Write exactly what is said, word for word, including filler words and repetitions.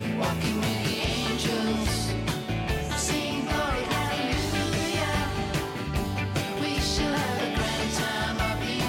Walking with the angels, sing glory, hallelujah. We shall have a grand time of the